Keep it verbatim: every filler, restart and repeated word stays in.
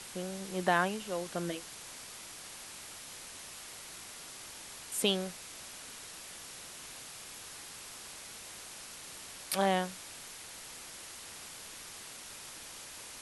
Sim, me dá enjoo também. Sim, é.